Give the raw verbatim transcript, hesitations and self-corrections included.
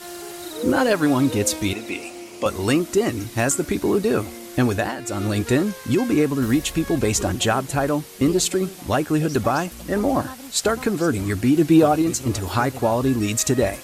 Not everyone gets B two B, but LinkedIn has the people who do. And with ads on LinkedIn, you'll be able to reach people based on job title, industry, likelihood to buy, and more. Start converting your B two B audience into high-quality leads today